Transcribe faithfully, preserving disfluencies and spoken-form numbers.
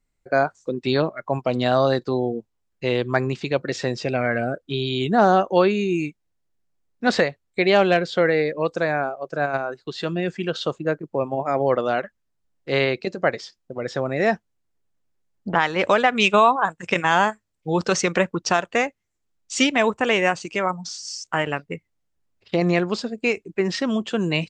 acá contigo, acompañado de tu eh, magnífica presencia, la verdad. Y nada, hoy, no sé, quería hablar sobre otra, otra discusión medio filosófica que podemos abordar. Eh, ¿qué te parece? ¿Te parece buena idea? Dale, hola amigo, antes que nada, gusto siempre escucharte. Sí, me gusta la idea, así que vamos adelante. Genial, vos sabés que pensé mucho en